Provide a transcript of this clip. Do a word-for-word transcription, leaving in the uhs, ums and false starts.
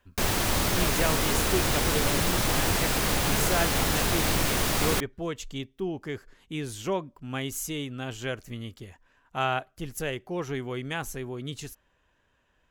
Взял весь стык, который возможно, и сальник на обе почки и тук их, и сжег Моисей на жертвеннике. А тельца и кожу его, и мясо его, и нечистота